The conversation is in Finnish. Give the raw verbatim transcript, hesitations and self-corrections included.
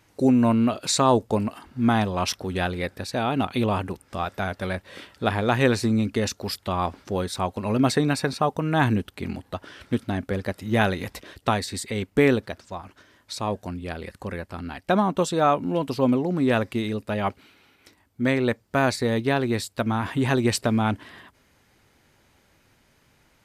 kunnon saukon mäenlaskujäljet ja se aina ilahduttaa, että ajattelee lähellä Helsingin keskustaa voi saukon, olen mä siinä sen saukon nähnytkin, mutta nyt näin pelkät jäljet, tai siis ei pelkät vaan saukon jäljet, korjataan näin. Tämä on tosiaan Luonto-Suomen lumijälki-ilta ja meille pääsee jäljestämään, jäljestämään